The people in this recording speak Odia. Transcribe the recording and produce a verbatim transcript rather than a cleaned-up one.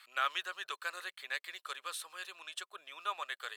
ନାମୀ ଦାମୀ ଦୋକାନରେ କିଣାକିଣି କରିବା ସମୟରେ ମୁଁ ନିଜକୁ ନ୍यून ମନେ କରେ